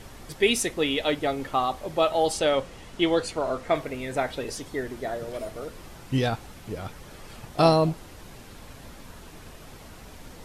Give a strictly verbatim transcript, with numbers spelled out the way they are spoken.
He's basically a young cop, but also he works for our company and is actually a security guy or whatever. Yeah, yeah. Um,